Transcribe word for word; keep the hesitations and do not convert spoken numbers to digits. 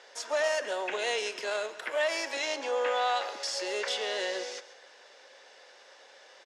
When I wake up, craving your oxygen.